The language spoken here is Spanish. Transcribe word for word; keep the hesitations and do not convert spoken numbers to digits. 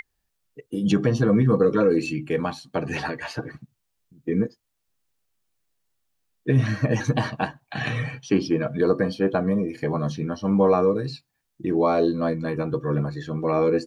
Y yo pensé lo mismo, pero claro, ¿y si quemas parte de la casa? ¿Entiendes? Sí, sí, no. Yo lo pensé también y dije, bueno, si no son voladores, igual no hay, no hay tanto problema. Si son voladores,